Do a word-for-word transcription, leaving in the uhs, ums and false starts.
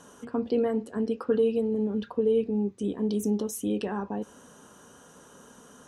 Kompliment an die Kolleginnen und Kollegen, die an diesem Dossier gearbeitet haben.